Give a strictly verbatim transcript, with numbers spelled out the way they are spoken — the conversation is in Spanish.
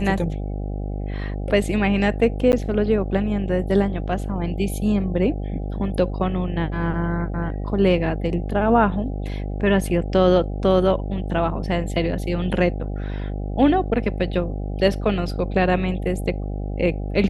Imagínate, pues imagínate que eso lo llevo planeando desde el año pasado en diciembre, junto con una colega del trabajo, pero ha sido todo, todo un trabajo, o sea, en serio, ha sido un reto. Uno, porque pues yo desconozco claramente este, eh, el